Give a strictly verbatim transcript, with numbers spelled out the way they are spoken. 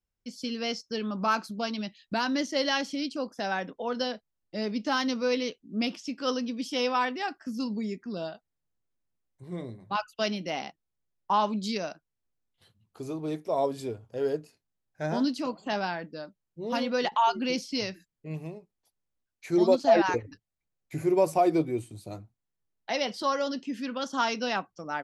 Sylvester mı, Bugs Bunny mi? Ben mesela şeyi çok severdim. Orada e, bir tane böyle Meksikalı gibi şey vardı ya, kızıl bıyıklı. Hmm. Bugs Bunny'de. Avcı. Kızıl bıyıklı avcı. Evet. Onu çok severdim. Hmm. Hani böyle agresif. Hı hı. Onu severdim. Küfürbaz Haydo diyorsun sen. Evet, sonra onu Küfürbaz Haydo yaptılar.